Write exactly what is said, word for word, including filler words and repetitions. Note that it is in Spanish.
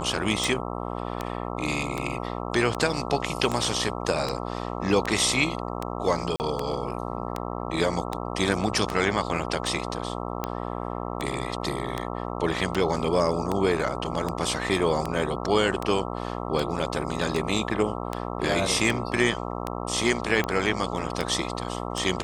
servicio, y, pero está un poquito más aceptada. Lo que sí, cuando, digamos, tienen muchos problemas con los taxistas. Este, por ejemplo, cuando va un Uber a tomar un pasajero a un aeropuerto o a alguna terminal de micro, claro, ahí siempre, siempre hay problemas con los taxistas, siempre